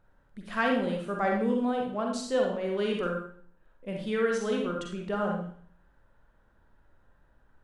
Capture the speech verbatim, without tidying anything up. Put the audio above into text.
Be kindly, for by moonlight one still may labor, and here is labor to be done.